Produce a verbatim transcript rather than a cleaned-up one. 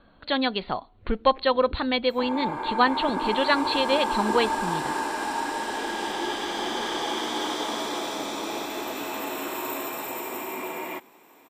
전역에서 불법적으로 판매되고 있는 기관총 개조 장치에 대해 경고했습니다.